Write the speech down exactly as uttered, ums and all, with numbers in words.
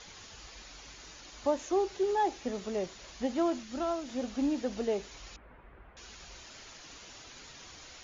Пошел ты нахер, блядь. Доделать браузер, гнида, блядь.